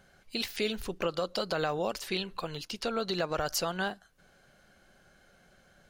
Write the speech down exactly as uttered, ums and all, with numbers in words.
Il film fu prodotto dalla World Film con il titolo di lavorazione